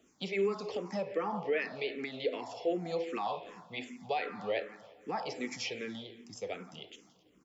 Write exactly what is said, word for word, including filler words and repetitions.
If you were to compare brown bread made mainly of wholemeal flour with white bread, what is nutritionally disadvantaged?